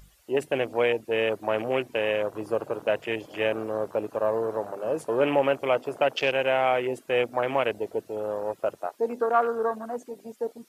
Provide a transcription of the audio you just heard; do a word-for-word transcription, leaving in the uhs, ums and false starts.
Este nevoie de mai multe resorturi de acest gen pe litoralul românesc. În momentul acesta cererea este mai mare decât oferta. Pe litoralul românesc există